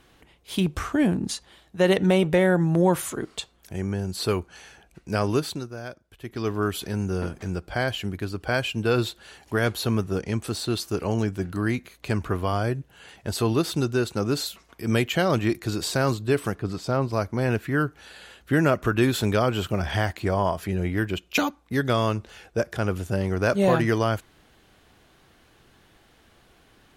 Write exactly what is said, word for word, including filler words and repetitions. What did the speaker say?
He prunes that it may bear more fruit. Amen. So now listen to that particular verse in the in the Passion, because the Passion does grab some of the emphasis that only the Greek can provide. And so listen to this. Now this, it may challenge you because it sounds different, because it sounds like, man, if you're if you're not producing, God's just going to hack you off. You know, you're just chop, you're gone, that kind of a thing, or that yeah. part of your life.